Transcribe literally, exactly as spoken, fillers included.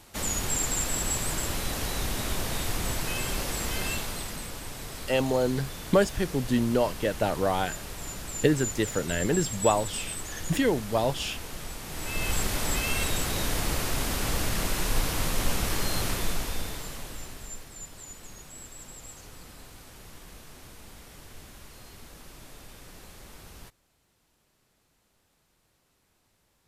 Emlyn. Most people do not get that right. It is a different name. It is Welsh. If you're Welsh,